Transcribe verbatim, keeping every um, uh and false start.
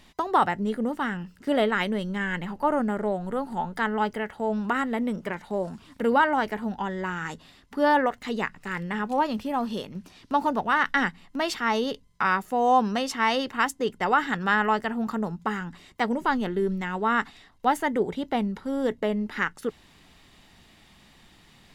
ต้องบอกแบบนี้คุณผู้ฟังคือหลายๆหน่วยงานเนี่ยเขาก็รณรงค์เรื่องของการลอยกระทงบ้านละหนึ่งกระทงหรือว่าลอยกระทงออนไลน์เพื่อลดขยะกันนะคะเพราะว่าอย่างที่เราเห็นบางคนบอกว่าอ่ะไม่ใช้อ่าโฟมไม่ใช้พลาสติกแต่ว่าหันมาลอยกระทงขนมปังแต่คุณผู้ฟังอย่าลืมนะว่าวัสดุที่เป็นพืชเป็นผักสุด